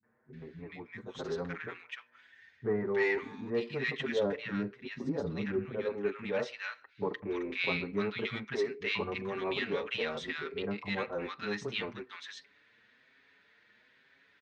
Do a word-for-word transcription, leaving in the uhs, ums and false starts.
me, me gusta esa carrera mucho, pero, y de hecho eso quería, quería estudiar, ¿no? Yo entré a la universidad porque cuando yo me presenté, economía no habría, o sea, eran como a destiempo, entonces